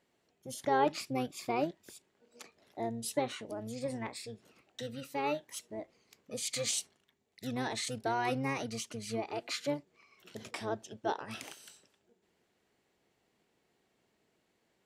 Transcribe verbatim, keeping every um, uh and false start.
Discard Snake's fakes. Um, special ones. He doesn't actually give you fakes, but it's just, you're not actually buying that, he just gives you an extra with the card you buy.